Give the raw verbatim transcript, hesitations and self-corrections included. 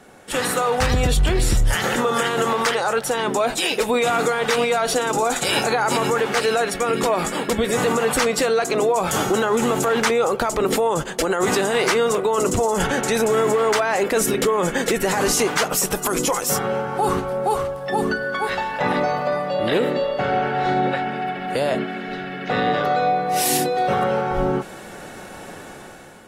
So when you in the streets, keep my mind and my money out of time, boy. If we all grind, then we all shine, boy. I got my brother bitches like the spinal cord. We present the money to each other like in the war. When I reach my first meal, I'm copping the phone. When I reach a hundred M's, I'm going to porn. Just world worldwide and constantly growing. This is how the shit drops since the first choice. Woo, woo, woo, woo. New? Yeah.